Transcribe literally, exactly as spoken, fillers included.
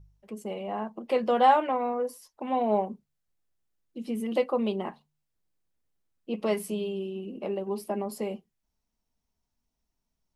que se vea, porque el dorado no es como difícil de combinar. Y pues si él le gusta, no sé.